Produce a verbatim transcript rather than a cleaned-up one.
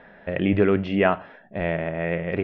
eh, l'ideologia eh,